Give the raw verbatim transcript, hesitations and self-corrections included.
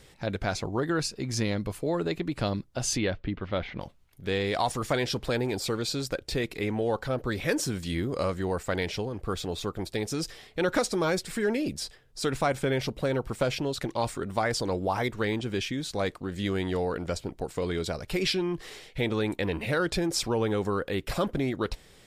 had to pass a rigorous exam before they could become a C F P professional. They offer financial planning and services that take a more comprehensive view of your financial and personal circumstances and are customized for your needs. Certified financial planner professionals can offer advice on a wide range of issues like reviewing your investment portfolio's allocation, handling an inheritance, rolling over a company retirement